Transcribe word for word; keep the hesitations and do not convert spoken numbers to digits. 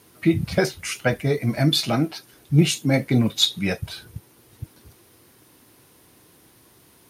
Peak-Teststrecke im Emsland nicht mehr genutzt wird.